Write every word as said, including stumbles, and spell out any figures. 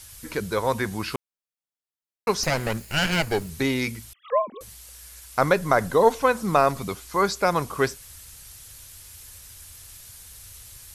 de rendez-vous show Simon, I have a big... I met my girlfriend's mom for the first time on Christmas.